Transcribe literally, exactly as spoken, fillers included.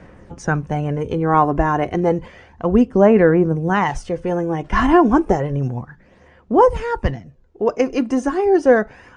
something and, and you're all about it. And then a week later, even less, you're feeling like, God, I don't want that anymore. What's happening? Well, if, if desires are,